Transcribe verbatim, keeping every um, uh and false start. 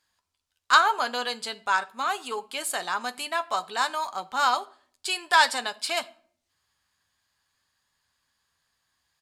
આ મનોરંજન પાર્કમાં યોગ્ય સલામતીના પગલાંનો અભાવ ચિંતાજનક છે.